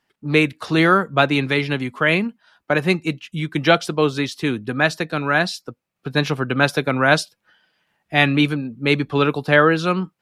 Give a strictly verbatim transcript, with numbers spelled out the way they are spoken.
made clear by the invasion of Ukraine. But I think it, you can juxtapose these two: domestic unrest, the potential for domestic unrest, and even maybe political terrorism,